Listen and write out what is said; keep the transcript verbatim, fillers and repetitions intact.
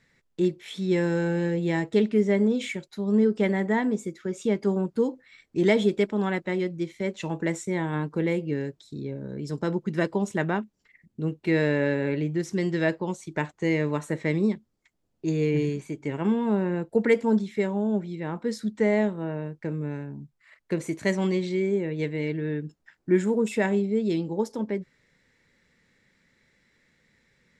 Et puis, heu, il y a quelques années, je suis retournée au Canada, mais cette fois-ci à Toronto et là, j'y étais pendant la période des fêtes. Je remplaçais un collègue, heu, qui, heu, ils ont pas beaucoup de vacances là-bas. Donc, heu, les deux semaines de vacances, il partait, heu, voir sa famille et Mmh. c'était vraiment, heu, complètement différent. On vivait un peu sous terre, heu, comme, heu, comme c'est très enneigé, heu, il y avait le le jour où je suis arrivée, il y a eu une grosse tempête